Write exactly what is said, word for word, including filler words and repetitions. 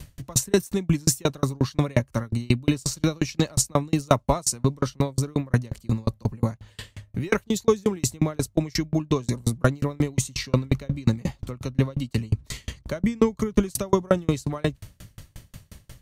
в непосредственной близости от разрушенного реактора, где и были сосредоточены основные запасы выброшенного взрывом радиоактивного топлива. Верхний слой земли снимали с помощью бульдозеров с бронированными усеченными кабинами, только для водителей. Кабины укрыты листовой броней с маленькими